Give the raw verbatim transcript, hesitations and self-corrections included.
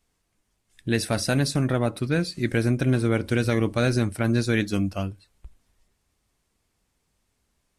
Les façanes són rebatudes i presenten les obertures agrupades en franges horitzontals.